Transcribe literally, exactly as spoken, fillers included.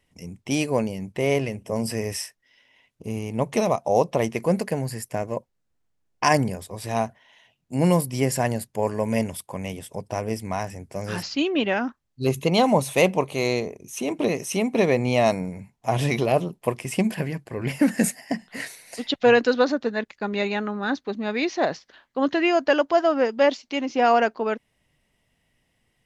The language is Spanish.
en Tigo ni en Tel, entonces eh, no quedaba otra. Y te cuento que hemos estado años, o sea, unos diez años por lo menos con ellos, o tal vez más. Entonces, Así, mira. les teníamos fe porque siempre, siempre venían a arreglar, porque siempre había problemas. Pucha, pero entonces vas a tener que cambiar ya nomás, pues me avisas. Como te digo, te lo puedo ve- ver si tienes ya ahora cobertura.